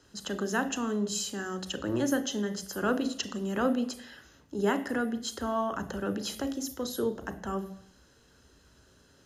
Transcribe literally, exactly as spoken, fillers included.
z czego zacząć, od czego nie zaczynać, co robić, czego nie robić, jak robić to, a to robić w taki sposób, a to